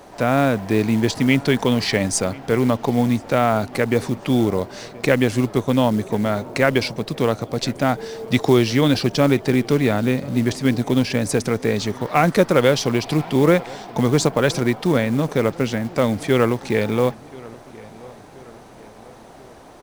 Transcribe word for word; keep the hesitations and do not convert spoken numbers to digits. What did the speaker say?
Dell'investimento in conoscenza per una comunità che abbia futuro, che abbia sviluppo economico, ma che abbia soprattutto la capacità di coesione sociale e territoriale. L'investimento in conoscenza è strategico, anche attraverso le strutture come questa palestra di Tuenno, che rappresenta un fiore all'occhiello.